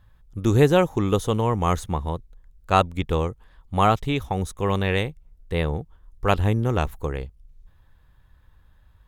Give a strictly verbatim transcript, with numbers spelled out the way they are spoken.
দুহেজাৰ ষোল্ল চনৰ মাৰ্চ মাহত কাপ গীতৰ মাৰাঠী সংস্কৰণেৰে তেওঁ প্ৰাধান্য লাভ কৰে।